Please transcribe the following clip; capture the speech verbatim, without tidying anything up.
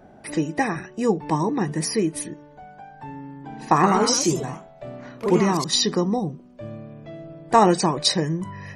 肥大又饱满的穗子。法老醒了，不料是个梦。到了早晨，